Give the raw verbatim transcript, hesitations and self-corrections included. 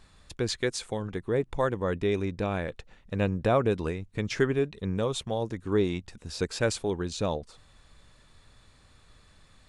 Biscuits formed a great part of our daily diet and undoubtedly contributed in no small degree to the successful result.